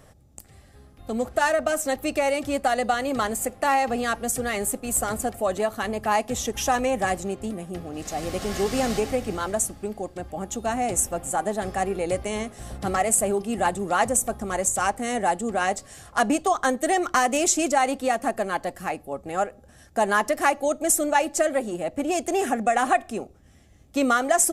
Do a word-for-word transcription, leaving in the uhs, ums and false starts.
तो मुख्तार अब्बास नकवी कह रहे हैं कि ये तालिबानी मानसिकता है। वहीं आपने सुना एनसीपी सांसद फौजिया खान ने कहा है कि शिक्षा में राजनीति नहीं होनी चाहिए। लेकिन जो भी हम देख रहे हैं कि मामला सुप्रीम कोर्ट में पहुंच चुका है। इस वक्त ज्यादा जानकारी ले लेते हैं। हमारे सहयोगी राजू राज इस वक्त हमारे साथ हैं। राजू राज, अभी तो अंतरिम आदेश ही जारी किया था कर्नाटक हाईकोर्ट ने और कर्नाटक हाईकोर्ट में सुनवाई चल रही है, फिर ये इतनी हड़बड़ाहट क्यों कि मामला